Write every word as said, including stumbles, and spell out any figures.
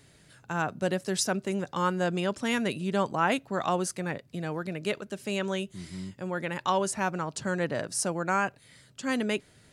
Uh, but if there's something on the meal plan that you don't like, we're always going to, you know, we're going to get with the family mm-hmm. and we're going to always have an alternative. So we're not trying to make